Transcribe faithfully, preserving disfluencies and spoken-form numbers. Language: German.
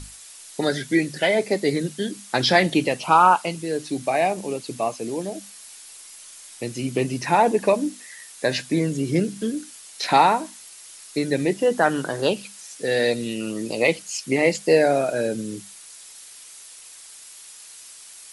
Guck mal, sie spielen Dreierkette hinten. Anscheinend geht der Tah entweder zu Bayern oder zu Barcelona. Wenn sie, wenn sie Tah bekommen, dann spielen sie hinten Tah in der Mitte, dann rechts, ähm, rechts, wie heißt der, ähm,